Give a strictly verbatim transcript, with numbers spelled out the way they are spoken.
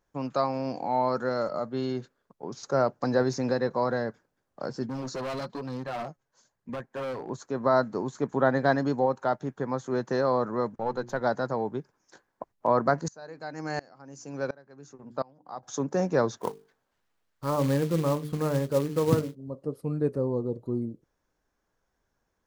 सुनता हूँ। और अभी उसका पंजाबी सिंगर एक और है, अ, सिद्धू मूसेवाला तो नहीं रहा, बट उसके बाद उसके पुराने गाने भी बहुत काफी फेमस हुए थे और वह बहुत अच्छा गाता था वो भी। और बाकी सारे गाने मैं हनी सिंह वगैरह के भी सुनता हूँ। आप सुनते हैं क्या उसको? हाँ, मैंने तो नाम सुना है, कभी कभार मतलब सुन लेता हूँ अगर कोई